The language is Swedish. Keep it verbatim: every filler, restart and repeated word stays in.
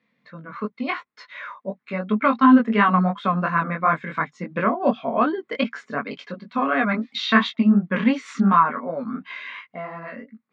etthundrasjuttioett. Och då pratar han lite grann om också om det här med varför det faktiskt är bra att ha lite extra vikt. Och det talar även Kerstin Brismar om. Eh,